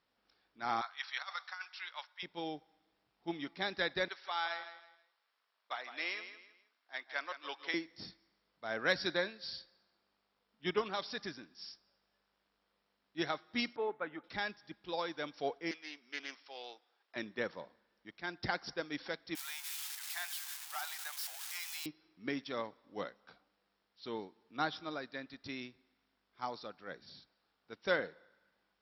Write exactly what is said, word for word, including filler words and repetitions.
Now, if you have a country of people whom you can't identify by name and cannot locate by residence, you don't have citizens. You have people, but you can't deploy them for any meaningful endeavor. You can't tax them effectively. You can't rally them for any major work. So, national identity, house address. The third,